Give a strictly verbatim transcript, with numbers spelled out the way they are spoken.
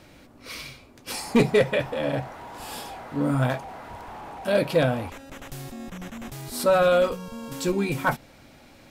Right. Okay. So, do we have